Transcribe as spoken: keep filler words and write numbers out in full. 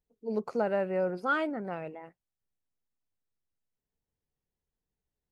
Mutluluklar arıyoruz. Aynen öyle.